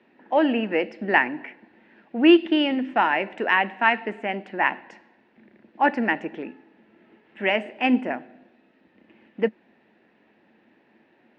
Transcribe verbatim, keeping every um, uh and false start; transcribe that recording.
or leave it blank. We key in five to add five percent V A T automatically. Press Enter.